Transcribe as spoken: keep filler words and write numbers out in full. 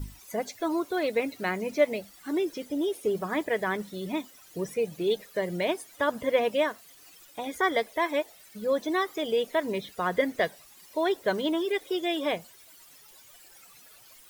सच कहूँ तो event manager ने हमें जितनी सेवाएं प्रदान की हैं, उसे देखकर मैं स्तब्ध रह गया। ऐसा लगता है योजना से लेकर निष्पादन तक कोई कमी नहीं रखी गई है।